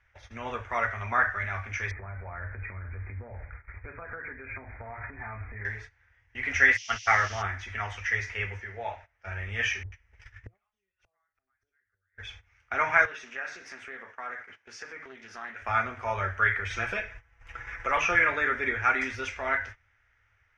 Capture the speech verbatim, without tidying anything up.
No other product on the market right now can trace live wire for two hundred fifty volts. Just like our traditional Fox and Hound series, you can trace unpowered lines. You can also trace cable through wall without any issue. I don't highly suggest it since we have a product specifically designed to find them called our Break or Sniff It. But I'll show you in a later video how to use this product